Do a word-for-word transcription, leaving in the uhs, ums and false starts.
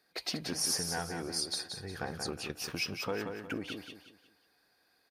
Fiktives Szenario ist, wäre ein solcher Zwischenfall durch.